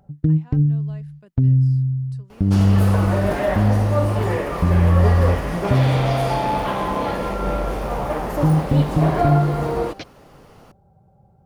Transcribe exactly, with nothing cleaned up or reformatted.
I have no life but this, to leave.